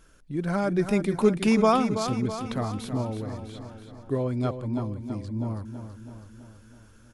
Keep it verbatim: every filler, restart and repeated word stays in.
You'd hardly think you could keep on, said Mister Tom Smallways, growing up among these marvels.